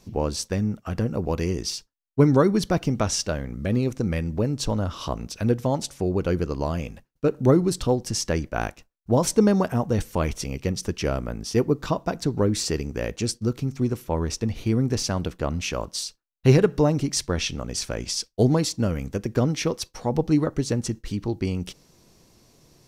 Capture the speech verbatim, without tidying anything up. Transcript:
was, then I don't know what is. When Rowe was back in Bastogne, many of the men went on a hunt and advanced forward over the line, but Rowe was told to stay back. Whilst the men were out there fighting against the Germans, it would cut back to Rowe sitting there just looking through the forest and hearing the sound of gunshots. He had a blank expression on his face, almost knowing that the gunshots probably represented people being killed.